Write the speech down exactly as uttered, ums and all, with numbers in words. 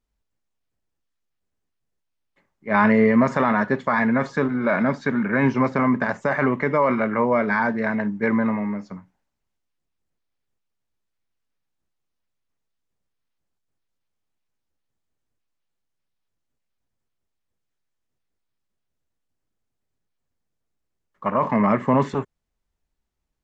يعني مثلا هتدفع يعني نفس ال... نفس الرينج مثلا بتاع الساحل وكده، ولا اللي هو العادي يعني البير مينيموم مثلا؟ كان رقم ألف ونص.